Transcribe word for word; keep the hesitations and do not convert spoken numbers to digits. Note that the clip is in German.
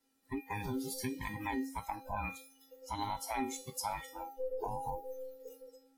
Ein älteres Systemelement verwandelt seine Lateinbezeichnung Oro.